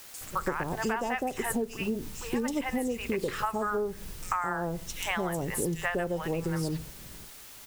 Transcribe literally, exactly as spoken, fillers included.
forgotten about that because like we, we, we have a tendency to cover our talents instead of letting them